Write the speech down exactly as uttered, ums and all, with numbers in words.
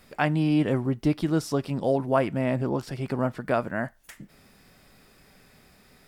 I need a ridiculous-looking old white man who looks like he could run for governor.